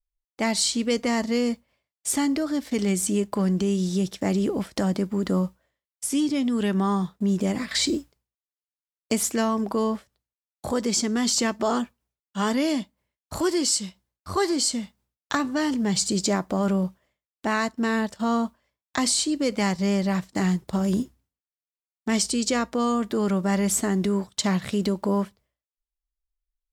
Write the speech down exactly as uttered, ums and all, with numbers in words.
در شیب دره صندوق فلزی گنده‌ای یکوری افتاده بود و زیر نور ماه می درخشید. اسلام گفت خودشه مشت جبار؟ آره خودشه خودشه. اول مشتی جبار و بعد مردها از شیب دره رفتند پایین. مشتی جبار دور و بر صندوق چرخید و گفت